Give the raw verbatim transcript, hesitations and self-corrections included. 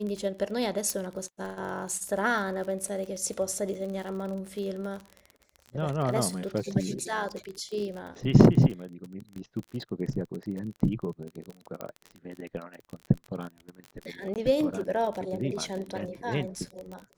Quindi cioè, per noi adesso è una cosa strana pensare che si possa disegnare a mano un film. No, Perché no, no, adesso ma è tutto infatti automatizzato, i P C, ma sì, sì, sì, ma dico, mi, mi stupisco che sia così antico perché comunque vabbè, si vede che non è contemporaneo, ovviamente per gli anni venti, contemporanei però parliamo di Federico, cento anni anni fa, venti. insomma.